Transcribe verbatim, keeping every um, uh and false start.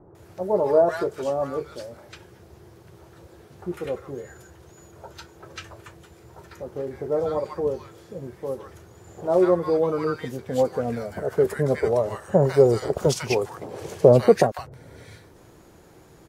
I'm going to wrap this around this thing. Keep it up here. Okay, because I don't want to pull it any further. Now we're going to go underneath and do some work down there after I clean up the wire. And the extension cord. So I'm put that.